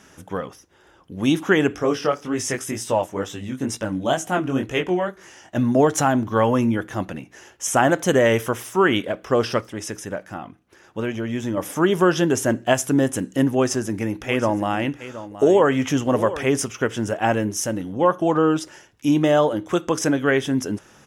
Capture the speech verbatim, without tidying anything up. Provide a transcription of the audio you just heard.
growth. We've created ProStruct three sixty software so you can spend less time doing paperwork and more time growing your company. Sign up today for free at pro struct three sixty dot com. Whether you're using our free version to send estimates and invoices and getting paid online, paid online or you choose one of our paid subscriptions that add in sending work orders, email, and QuickBooks integrations, and